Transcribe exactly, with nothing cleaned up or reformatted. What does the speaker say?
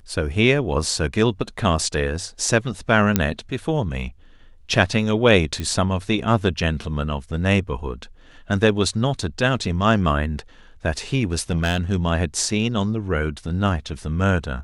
So here was Sir Gilbert Carstairs, seventh Baronet, before me, chatting away to some of the other gentlemen of the neighbourhood, and there was not a doubt in my mind that he was the man whom I had seen on the road the night of the murder.